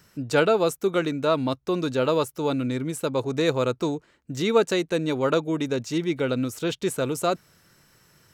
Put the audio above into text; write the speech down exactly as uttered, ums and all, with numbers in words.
ಜಡವಸ್ತುಗಳಿಂದ ಮತ್ತೊಂದು ಜಡವಸ್ತುವನ್ನು ನಿರ್ಮಿಸಬಹುದೇ ಹೊರತು ಜೀವಚೈತನ್ಯ ಒಡಗೂಡಿದ ಜೀವಿಗಳನ್ನು ಸೃಷ್ಟಿಸಲು ಸಾಧ್ಯವಿಲ್ಲ.